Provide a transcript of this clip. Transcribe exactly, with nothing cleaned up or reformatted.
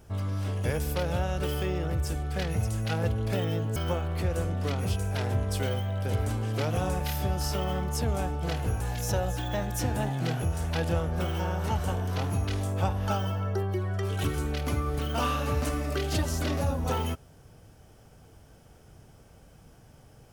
If I had a feeling to paint, I'd paint bucket and brush and drip it. But I feel so empty right now, so empty right now, I don't know how, how, how. I just need a way.